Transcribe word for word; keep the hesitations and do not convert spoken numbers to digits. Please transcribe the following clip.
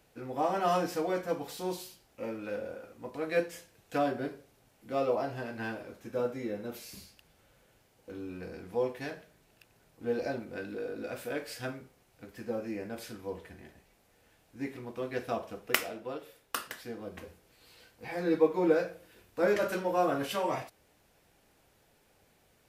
المقارنة هذه سويتها بخصوص مطرقة تايبن، قالوا عنها انها ارتدادية نفس الفولكان، وللعلم الاف اكس هم ارتدادية نفس الفولكان، يعني ذيك المطرقة ثابتة تطق على البلف تصير ردة. الحين اللي بقوله طريقة المقارنة شو راح